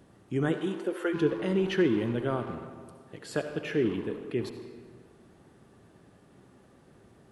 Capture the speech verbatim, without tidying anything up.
You may eat the fruit of any tree in the garden, except the tree that gives